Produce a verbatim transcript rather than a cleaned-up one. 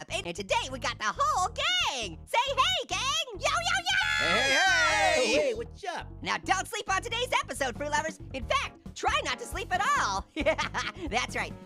And today we got the whole gang. Say hey, gang. Yo, yo, yo. Hey, hey, hey. Hey, what's up? Now, don't sleep on today's episode, Fruit Lovers. In fact, try not to sleep at all. That's right.